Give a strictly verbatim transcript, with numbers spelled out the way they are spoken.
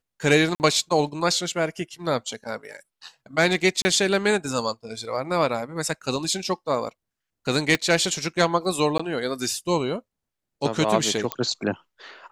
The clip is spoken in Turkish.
Kariyerinin başında olgunlaşmış bir erkeği kim ne yapacak abi yani? Bence geç yaşta evlenmenin de dezavantajları var. Ne var abi? Mesela kadın için çok daha var. Kadın geç yaşta çocuk yapmakta zorlanıyor ya da desiste oluyor. O Tabii kötü bir abi şey. çok riskli.